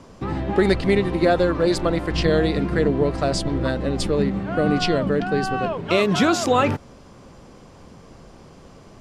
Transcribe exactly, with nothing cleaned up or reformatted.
bring the community together, raise money for charity, and create a world-class swim event. And it's really grown each year. I'm very pleased with it. And just like